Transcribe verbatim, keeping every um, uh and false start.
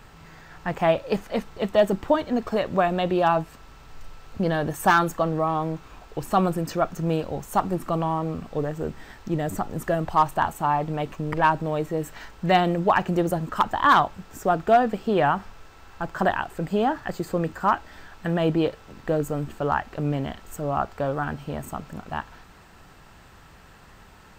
Okay, if, if, if there's a point in the clip where maybe I've, you know, the sound's gone wrong, or someone's interrupted me, or something's gone on, or there's a, you know, something's going past outside making loud noises, then what I can do is I can cut that out. So I'd go over here, I'd cut it out from here, as you saw me cut, and maybe it goes on for like a minute. So I'd go around here, something like that.